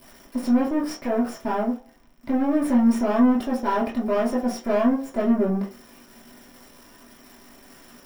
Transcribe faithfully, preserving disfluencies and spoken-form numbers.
As the rhythmic strokes fell, the woman sang a song which was like the voice of a strong, steady wind.